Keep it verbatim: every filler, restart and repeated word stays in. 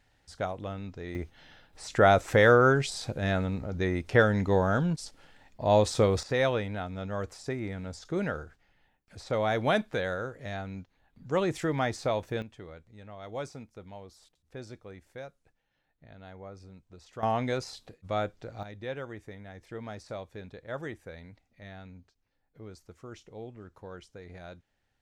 Scotland, the Strathfarers and the Cairngorms, also sailing on the North Sea in a schooner. So I went there and really threw myself into it. You know, I wasn't the most physically fit and I wasn't the strongest, but I did everything. I threw myself into everything, and it was the first older course they had.